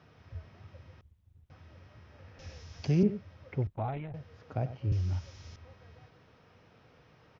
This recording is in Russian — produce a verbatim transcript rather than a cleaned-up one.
Ты тупая скотина.